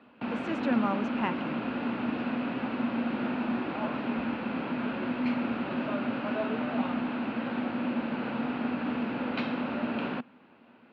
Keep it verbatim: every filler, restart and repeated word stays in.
His sister-in-law was packing.